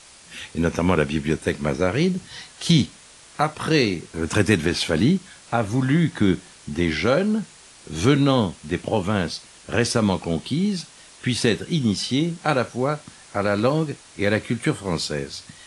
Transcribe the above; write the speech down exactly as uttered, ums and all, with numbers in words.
et notamment la bibliothèque Mazaride, qui, après le traité de Westphalie, a voulu que des jeunes venant des provinces récemment conquises puissent être initiés à la fois à la langue et à la culture française.